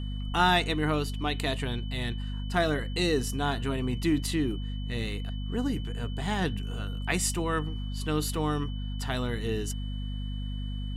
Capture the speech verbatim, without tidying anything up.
I am your host, Mike Catron, and Tyler is not joining me due to a really b- a bad uh, ice storm, snowstorm. Tyler is